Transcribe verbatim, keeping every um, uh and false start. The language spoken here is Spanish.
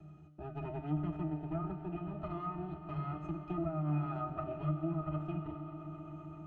Eh, pero quería que se necesitaba un experimento para hacer que la humanidad viva para siempre.